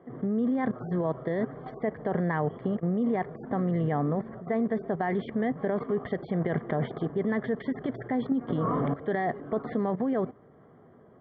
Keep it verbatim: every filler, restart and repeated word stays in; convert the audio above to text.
miliard złotych w sektor nauki, miliard sto milionów zainwestowaliśmy w rozwój przedsiębiorczości. Jednakże wszystkie wskaźniki, które podsumowują